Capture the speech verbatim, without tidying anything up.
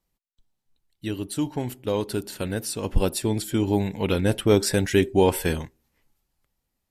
Ihre Zukunft lautet vernetzte Operationsführung oder Network-Centric Warfare.